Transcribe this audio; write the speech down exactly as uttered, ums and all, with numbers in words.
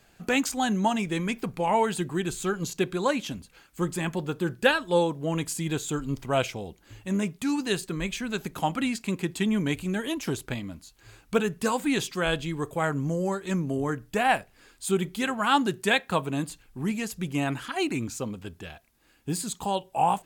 Banks lend money, they make the borrowers agree to certain stipulations. For example, that their debt load won't exceed a certain threshold. And they do this to make sure that the companies can continue making their interest payments. But Adelphia's strategy required more and more debt. So to get around the debt covenants, Regus began hiding some of the debt. This is called off